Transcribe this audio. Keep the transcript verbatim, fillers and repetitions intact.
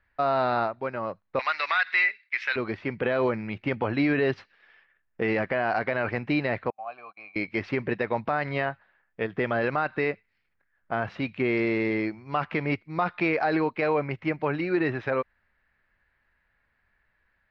Ah, bueno, tomando mate, que es algo que siempre hago en mis tiempos libres. Eh, acá, acá en Argentina es como algo que, que- que siempre te acompaña, el tema del mate. Así que más que mi- más que algo que hago en mis tiempos libres, es algo